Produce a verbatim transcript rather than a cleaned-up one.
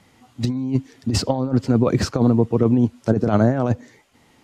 dní Dishonored nebo X COM nebo podobný, tady teda ne, ale